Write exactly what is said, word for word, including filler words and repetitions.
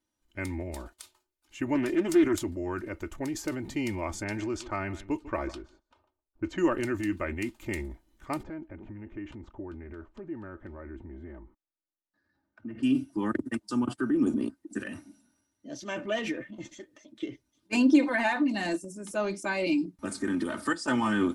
and more. She won the Innovators Award at the twenty seventeen Los Angeles Times Book Prizes. The two are interviewed by Nate King, Content and Communications Coordinator for the American Writers Museum. Nikki, Glory, thanks so much for being with me today. That's my pleasure. Thank you. Thank you for having us. This is so exciting. Let's get into it. First, I want to